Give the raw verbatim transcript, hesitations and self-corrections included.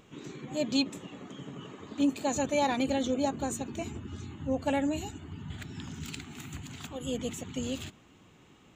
ये deep pink कर सकते हैं या रानी कलर जो भी आप कर सकते हैं, वो कलर में है। और ये देख सकते हैं ये